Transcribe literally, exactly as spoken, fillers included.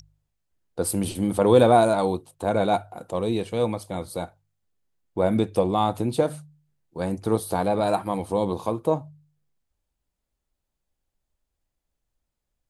بس مش مفروله بقى او تتهرى، لا طريه شويه وماسكه نفسها. وبعدين بتطلعها تنشف، وبعدين ترص عليها بقى لحمه مفرومه بالخلطه.